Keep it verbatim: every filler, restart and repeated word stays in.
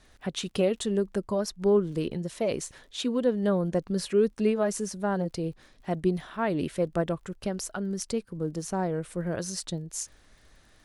Had she cared to look the cause boldly in the face, she would have known that Miss Ruth Levice's vanity had been highly fed by Doctor Kemp's unmistakable desire for her assistance.